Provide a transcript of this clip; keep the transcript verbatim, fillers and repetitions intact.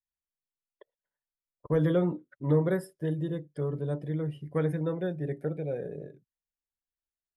¿Cuál de los nombres del director de la trilogía? ¿Cuál es el nombre del director de la de